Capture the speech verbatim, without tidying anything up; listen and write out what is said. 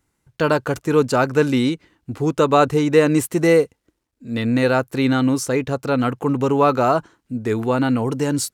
ಕಟ್ಟಡ ಕಟ್ತಿರೋ ಜಾಗ್ದಲ್ಲಿ ಭೂತಬಾಧೆ ಇದೆ ಅನ್ನಿಸ್ತಿದೆ. ನೆನ್ನೆ ರಾತ್ರಿ ನಾನು ಸೈಟ್ ಹತ್ರ ನಡ್ಕೊಂಡ್ ಬರುವಾಗ ದೆವ್ವನ ನೋಡ್ದೆ ಅನ್ಸ್ತು.